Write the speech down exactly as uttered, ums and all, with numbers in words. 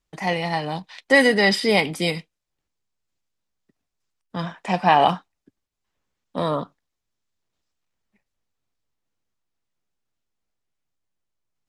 太厉害了！对对对，是眼镜啊，太快了。嗯，